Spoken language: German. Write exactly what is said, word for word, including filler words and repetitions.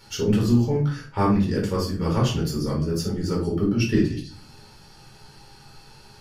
Untersuchungen haben die etwas überraschende Zusammensetzung dieser Gruppe bestätigt.